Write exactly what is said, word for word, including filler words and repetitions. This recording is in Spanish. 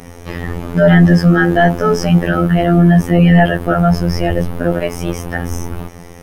Durante su mandato se introdujeron una serie de reformas sociales progresistas.